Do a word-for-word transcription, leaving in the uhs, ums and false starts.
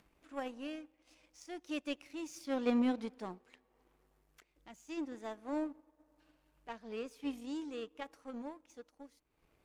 déployer ce qui est écrit sur les murs du temple. Ainsi, nous avons parlé, suivi les quatre mots qui se trouvent